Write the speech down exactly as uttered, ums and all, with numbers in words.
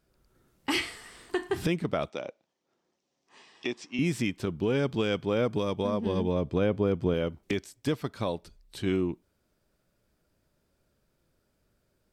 Think about that. It's easy to blah, blah, blah, blah, blah, mm-hmm. blah, blah, blah, blah, blah. It's difficult to